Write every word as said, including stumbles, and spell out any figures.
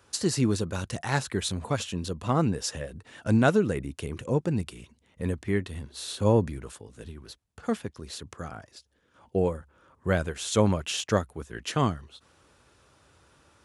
Just as he was about to ask her some questions upon this head, another lady came to open the gate, and appeared to him so beautiful that he was perfectly surprised, or rather so much struck with her charms.